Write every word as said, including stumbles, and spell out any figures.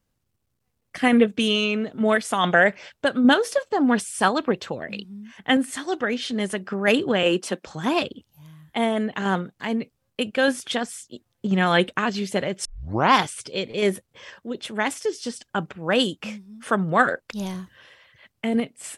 kind of being more somber, but most of them were celebratory. Mm-hmm. And celebration is a great way to play. Yeah. And um, and it goes just, you know, like, as you said, it's rest. It is, which rest is just a break mm-hmm. from work. Yeah. And it's,